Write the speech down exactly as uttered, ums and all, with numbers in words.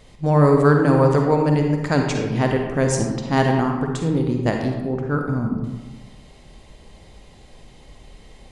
Moreover, no other woman in the country had at present had an opportunity that equaled her own.